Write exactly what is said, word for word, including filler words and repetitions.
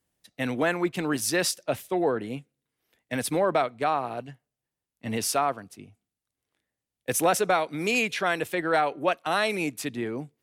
and when we can resist authority, and it's more about God and his sovereignty. It's less about me trying to figure out what I need to do